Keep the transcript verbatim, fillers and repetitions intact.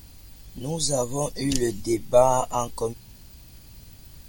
Nous avons eu le débat en commission.